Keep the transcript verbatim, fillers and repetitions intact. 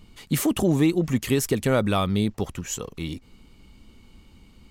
Il faut trouver au plus crisse quelqu'un à blâmer pour tout ça. Et